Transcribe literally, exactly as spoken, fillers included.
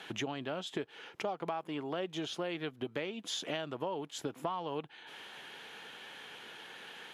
joined us to talk about the legislative debates and the votes that followed.